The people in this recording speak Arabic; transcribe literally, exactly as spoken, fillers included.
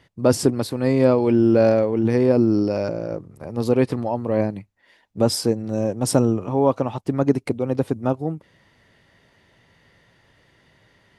بس الماسونية وال... واللي هي ال... نظرية المؤامرة يعني. بس ان مثلا هو كانوا حاطين ماجد الكدواني ده في دماغهم.